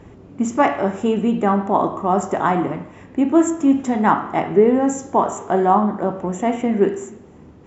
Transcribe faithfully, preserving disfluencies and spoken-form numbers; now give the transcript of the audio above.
despite a heavy downpour across the island people still turned up at various spots along the procession routes